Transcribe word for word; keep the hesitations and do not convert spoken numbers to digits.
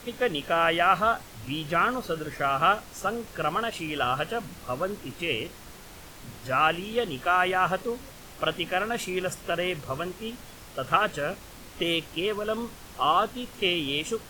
निकायाः बीजाणुसदृशाः संक्रमणशीलाः च भवन्ति चेत् जालीयनिकायाः तु प्रतिकरणशीलस्तरे भवन्ति तथा च ते केवलम् आतिथेयेषु